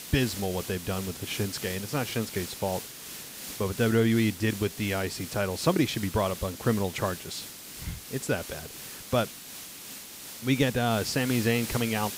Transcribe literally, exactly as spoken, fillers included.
abysmal what they've done with the Shinsuke, and it's not Shinsuke's fault. But what W W E did with the I C title, somebody should be brought up on criminal charges. It's that bad. But we get uh, Sami Zayn coming out